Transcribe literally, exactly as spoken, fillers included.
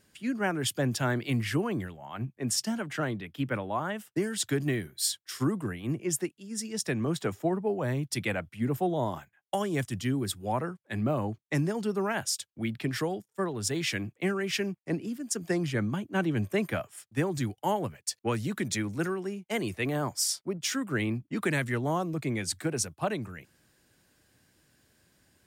If you'd rather spend time enjoying your lawn instead of trying to keep it alive, there's good news. TruGreen is the easiest and most affordable way to get a beautiful lawn. All you have to do is water and mow, and they'll do the rest. Weed control, fertilization, aeration, and even some things you might not even think of. They'll do all of it, while you can do literally anything else. With TruGreen, you can have your lawn looking as good as a putting green.